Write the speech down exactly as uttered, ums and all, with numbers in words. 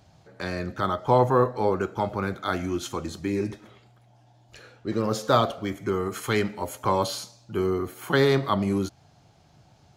and kind of cover all the components I use for this build. We're going to start with the frame, of course. The frame I'm using